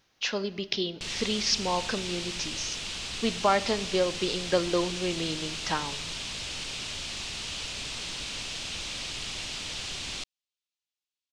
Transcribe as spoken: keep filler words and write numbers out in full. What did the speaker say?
Actually became three small communities, with Bartonville being the lone remaining town.